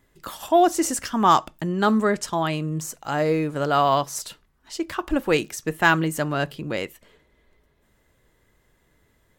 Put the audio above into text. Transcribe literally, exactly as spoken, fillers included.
Because this has come up a number of times over the last, actually a couple of weeks with families I'm working with,